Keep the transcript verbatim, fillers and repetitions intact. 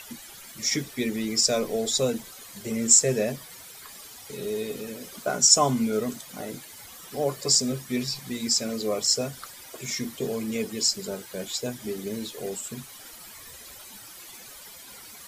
düşük bir bilgisayar olsa denilse de e, ben sanmıyorum. Yani orta sınıf bir bilgisayarınız varsa düşükte oynayabilirsiniz arkadaşlar. Bilginiz olsun.